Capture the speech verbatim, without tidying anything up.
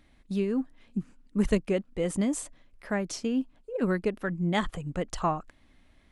"You, with a good business?" cried she. "You are good for nothing but talk."